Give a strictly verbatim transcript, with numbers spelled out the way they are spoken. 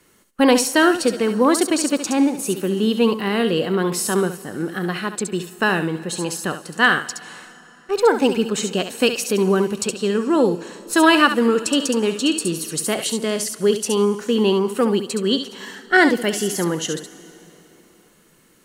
When I started, there was a bit of a tendency for leaving early among some of them, and I had to be firm in putting a stop to that. I don't think people should get fixed in one particular role, so I have them rotating their duties, reception desk, waiting, cleaning, from week to week, and if I see someone shows